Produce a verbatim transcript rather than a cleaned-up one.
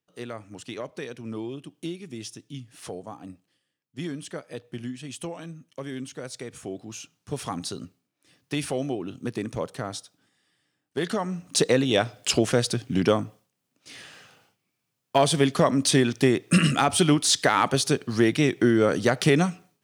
eller måske opdager du noget, du ikke vidste i forvejen. Vi ønsker at belyse historien, og vi ønsker at skabe fokus på fremtiden. Det er formålet med denne podcast. Velkommen til alle jer trofaste lyttere. Også velkommen til det absolut skarpeste reggae-øre, jeg kender.